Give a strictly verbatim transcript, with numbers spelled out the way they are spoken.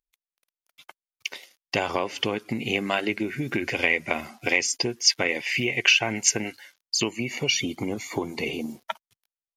Darauf deuten ehemalige Hügelgräber, Reste zweier Viereckschanzen sowie verschiedene Funde hin.